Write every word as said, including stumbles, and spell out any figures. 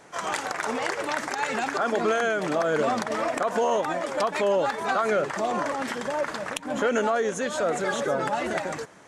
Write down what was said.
Kein Problem, Leute. Kopf hoch, Kopf hoch. Danke. Schöne neue Gesichter, das ist geil.